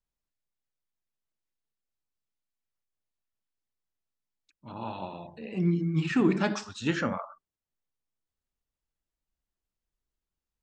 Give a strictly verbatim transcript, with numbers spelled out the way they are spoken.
哦，诶你你是有一台主机是吗？